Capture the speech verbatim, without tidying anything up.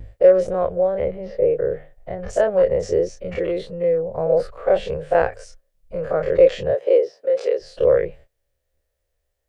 There was not one in his favor, and some witnesses introduced new, almost crushing facts in contradiction of his Missus story.